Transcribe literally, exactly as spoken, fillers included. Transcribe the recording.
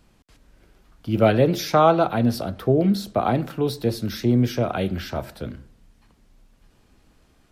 Die Valenzschale eines Atoms beeinflusst dessen chemische Eigenschaften.